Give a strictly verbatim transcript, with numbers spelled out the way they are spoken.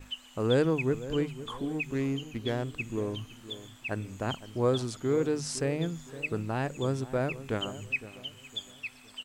A little rippling cool breeze began to blow, and that was as good as saying the night was about done.